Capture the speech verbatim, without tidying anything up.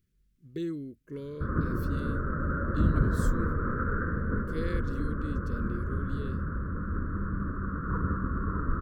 Be'u klo efie inyosu ke Rio de Janeiro lie.